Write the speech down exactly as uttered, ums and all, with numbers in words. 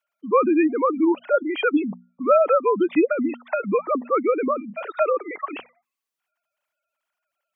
والدینمان دوست‌تر می‌شویم و روابطی عمیق‌تر با همسایانمان برقرار می‌کنیم.